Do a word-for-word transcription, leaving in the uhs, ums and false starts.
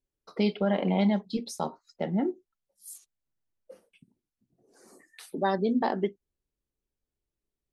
تغطية ورق العنب دي بصف. تمام. وبعدين بقى بت...